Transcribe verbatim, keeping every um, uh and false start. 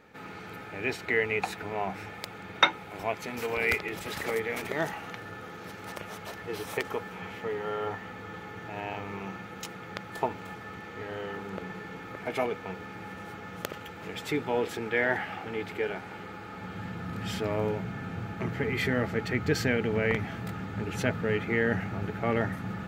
Now this gear needs to come off. And what's in the way is this guy down here. Is a pickup for your um, pump, your hydraulic pump. There's two bolts in there I need to get at. So I'm pretty sure if I take this out of the way, it'll separate here on the collar.